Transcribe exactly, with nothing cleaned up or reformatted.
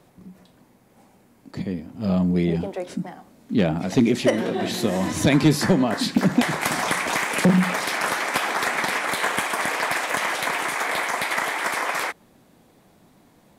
Okay, um, we. You can drink it now. Yeah, I think if you wish so. Thank you so much.